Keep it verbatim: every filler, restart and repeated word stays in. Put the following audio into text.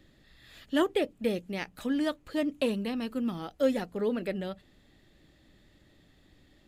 แล้วเด็กๆเนี่ยเขาเลือกเพื่อนเองได้ไหมคุณหมอเอออยากรู้เหมือนกันเนอะ